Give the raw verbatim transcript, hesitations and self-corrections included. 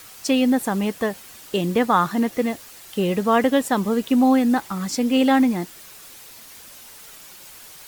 ചെയ്യുന്ന സമയത്ത് എൻ്റെ വാഹനത്തിന് കേടുപാടുകൾ സംഭവിക്കുമോ എന്ന ആശങ്കയിലാണ് ഞാൻ.